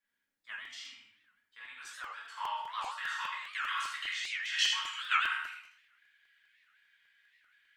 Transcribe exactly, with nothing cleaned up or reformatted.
یعنی چی؟ یعنی مثل در واقع تا مغازه خوابی دراز بکشید، چشماتون رو ببندید.